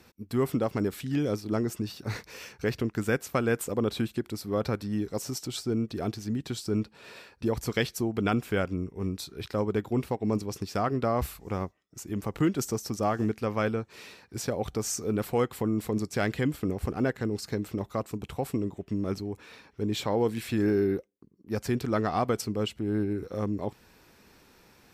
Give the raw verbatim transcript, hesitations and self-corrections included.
dürfen darf man ja viel, also solange es nicht Recht und Gesetz verletzt, aber natürlich gibt es Wörter, die rassistisch sind, die antisemitisch sind, die auch zu Recht so benannt werden. Und ich glaube, der Grund, warum man sowas nicht sagen darf oder es eben verpönt ist, das zu sagen mittlerweile, ist ja auch das ein Erfolg von von sozialen Kämpfen, auch von Anerkennungskämpfen, auch gerade von betroffenen Gruppen. Also wenn ich schaue, wie viel jahrzehntelange Arbeit zum Beispiel ähm, auch